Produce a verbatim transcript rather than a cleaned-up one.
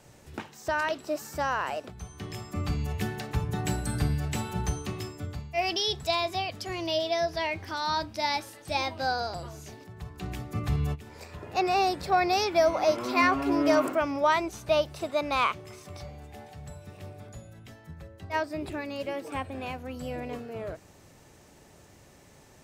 side to side. Dirty desert tornadoes are called dust devils. In a tornado, a cow can go from one state to the next. A thousand tornadoes happen every year in America.